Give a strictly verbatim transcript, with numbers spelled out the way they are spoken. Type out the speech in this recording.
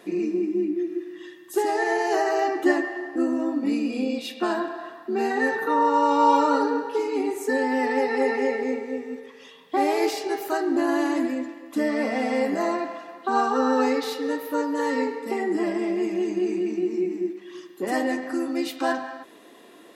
צדק ומשפט מכל כיסא, אש לפנייך תלך, אש לפנייך תלך, צדק ומשפט